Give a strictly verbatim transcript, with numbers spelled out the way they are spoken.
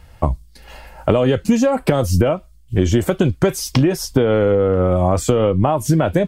Bon. Alors, il y a plusieurs candidats et j'ai fait une petite liste euh, en ce mardi matin